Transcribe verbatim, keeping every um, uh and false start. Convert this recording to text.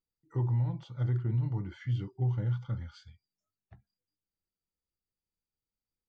augmente avec le nombre de fuseaux horaires traversés.